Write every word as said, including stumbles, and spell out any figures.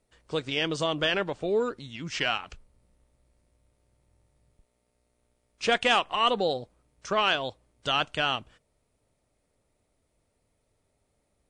Click the Amazon banner before you shop. Check out audible trial dot com.